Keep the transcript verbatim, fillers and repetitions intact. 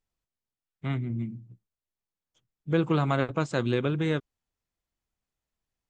हम्म हम्म हम्म। बिल्कुल हमारे पास अवेलेबल भी है।